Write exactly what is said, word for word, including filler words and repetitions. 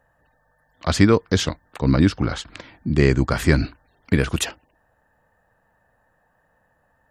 Ha sido eso, con mayúsculas, de educación. Mira, escucha.